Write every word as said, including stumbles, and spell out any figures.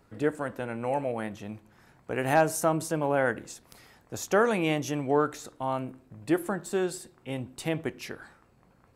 Different than a normal engine, but it has some similarities. The Stirling engine works on differences in temperature.